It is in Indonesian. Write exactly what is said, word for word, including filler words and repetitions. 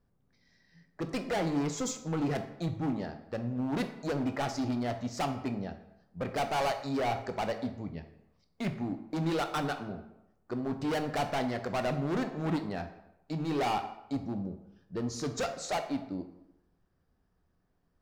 Ketika Yesus melihat ibunya dan murid yang dikasihinya di sampingnya, berkatalah ia kepada ibunya, "Ibu, inilah anakmu." Kemudian katanya kepada murid-muridnya, "Inilah ibumu." Dan sejak saat itu